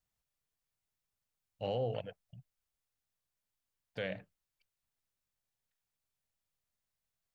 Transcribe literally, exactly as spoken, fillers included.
哦，我的对。